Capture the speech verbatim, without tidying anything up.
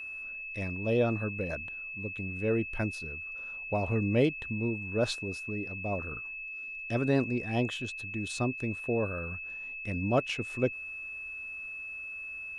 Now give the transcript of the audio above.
and lay on her bed, looking very pensive, while her mate moved restlessly about her, evidently anxious to do something for her, and much afflicted